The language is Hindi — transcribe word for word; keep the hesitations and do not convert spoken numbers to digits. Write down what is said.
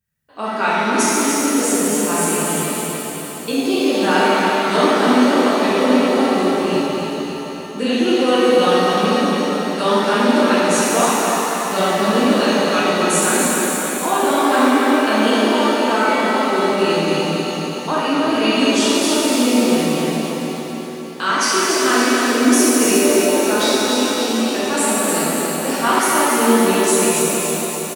और कार्टूनिस्ट ने इसमें प्रसिद्धि हासिल की है। इनके किरदार डॉन कामिलो और पेट्रो में बहुत लोकप्रिय हैं। The little girl with don Camilo, don Camilo and his frock, don Camilo and the cartoon सन और डॉन कामिलो पर अनेक और किताबें बहुत लोकप्रिय हुई और इन्होंने रेडियो शोज और फिल्में भी बनी हैं। आज की कहानी उन्नीस सौ तिरपन में प्रकाशित हुई फिल्म कथा संकलन the half star zero meets